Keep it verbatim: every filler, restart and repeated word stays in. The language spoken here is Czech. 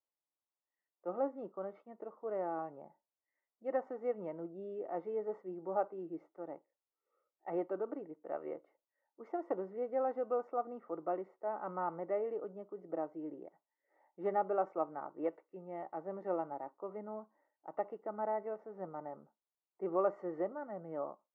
Tohle zní konečně trochu reálně. Děda se zjevně nudí a žije ze svých bohatých historek. A je to dobrý vypravěč. Už jsem se dozvěděla, že byl slavný fotbalista a má medaili od někud z Brazílie. Žena byla slavná vědkyně a zemřela na rakovinu a taky kamarádil se Zemanem. Ty vole, se Zemanem, jo?